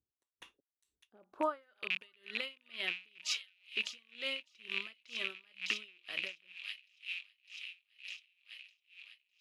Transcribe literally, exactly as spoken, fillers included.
Apwoyo obedo lee me abic i kin lee tim matino madwong adada.